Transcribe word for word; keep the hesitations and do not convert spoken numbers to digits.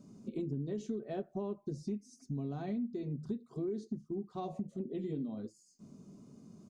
International Airport besitzt Moline den drittgrößten Flughafen von Illinois.